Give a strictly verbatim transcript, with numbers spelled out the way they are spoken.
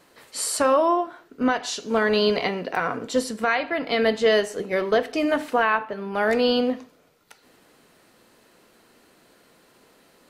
So much learning and um, just vibrant images. You're lifting the flap and learning